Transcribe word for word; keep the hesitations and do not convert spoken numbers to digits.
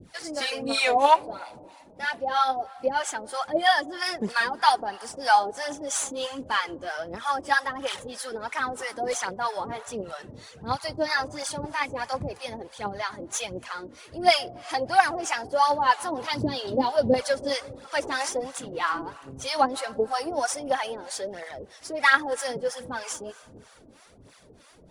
就是你的金牛，大家不要不要想说，哎呀，是不是买到盗版？不是哦，这是新版的。然后这样大家可以记住，然后看到这个都会想到我和静伦。然后最重要的是，希望大家都可以变得很漂亮、很健康。因为很多人会想说，哇，这种碳酸饮料会不会就是会伤身体呀、啊？其实完全不会，因为我是一个很养生的人，所以大家喝这个就是放心。